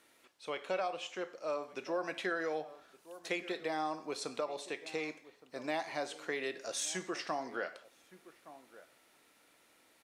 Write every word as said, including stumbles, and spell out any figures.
So I cut out a strip of the drawer material, taped it down with some double stick tape, and that has created a super strong grip.